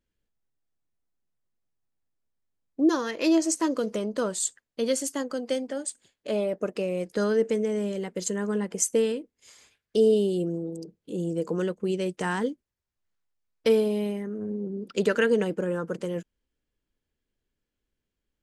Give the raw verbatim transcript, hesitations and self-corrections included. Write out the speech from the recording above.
No, ellos están contentos. Ellos están contentos eh, porque todo depende de la persona con la que esté y, mm, y de cómo lo cuide y tal. Em, y yo creo que no hay problema por tener